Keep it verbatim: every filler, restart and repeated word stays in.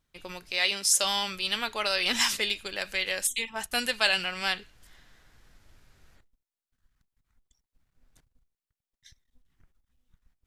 como que hay un zombie, no me acuerdo bien la película, pero sí es bastante paranormal.